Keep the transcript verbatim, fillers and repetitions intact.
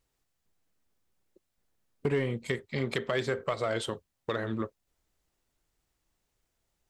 Pero ¿en qué, en qué países pasa eso, por ejemplo?